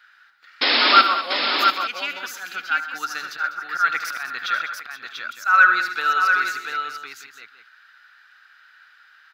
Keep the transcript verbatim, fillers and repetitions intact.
However, almost eighty-eight percent of that goes into current expenditure. Salaries, bills, basic bills, basically.